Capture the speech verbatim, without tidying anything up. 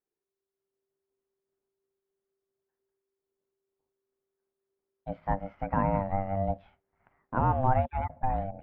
İstatistik aynen rezillik. Ama Mourinho hep böyleymiş.